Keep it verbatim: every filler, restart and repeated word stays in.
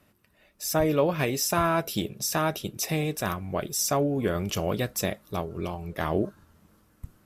細佬喺沙田沙田車站圍收養左一隻流浪狗